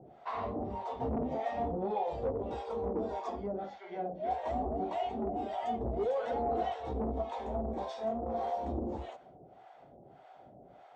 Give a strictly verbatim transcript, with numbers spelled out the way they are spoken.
よろしくよろしく。